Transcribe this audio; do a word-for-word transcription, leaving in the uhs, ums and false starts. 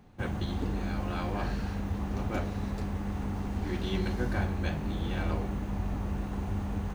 แบบปีที่แล้วแล้วอะแล้วแบบอยู่ดีมันก็กลายเป็นแบบนี้อะเรา